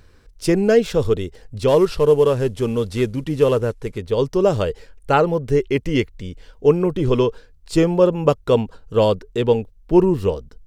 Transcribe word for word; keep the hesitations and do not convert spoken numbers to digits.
চেন্নাই শহরে জল সরবরাহের জন্য যে দুটি জলাধার থেকে জল তোলা হয়, তার মধ্যে এটি একটি, অন্যটি হল চেম্বরমবাক্কম হ্রদ এবং পোরুর হ্রদ।